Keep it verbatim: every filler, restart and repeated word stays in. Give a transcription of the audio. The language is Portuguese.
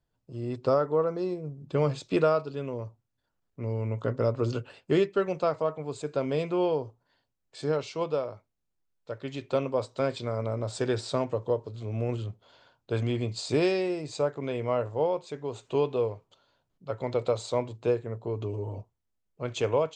E tá agora meio. Deu uma respirada ali no, no, no Campeonato Brasileiro. Eu ia te perguntar, falar com você também do. O que você achou da. Tá acreditando bastante na, na, na seleção para a Copa do Mundo dois mil e vinte e seis? Será que o Neymar volta? Você gostou do, da contratação do técnico do Ancelotti